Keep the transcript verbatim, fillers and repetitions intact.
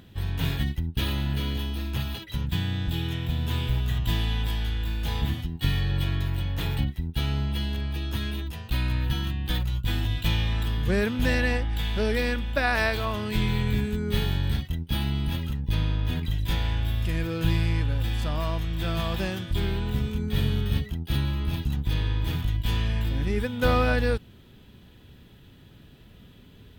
Wait a minute, looking back on you. Can't believe that it's all nothing through. And even though I just